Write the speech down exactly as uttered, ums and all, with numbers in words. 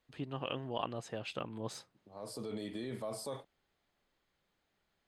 Kopie noch irgendwo anders herstammen muss. Hast du denn eine Idee, was da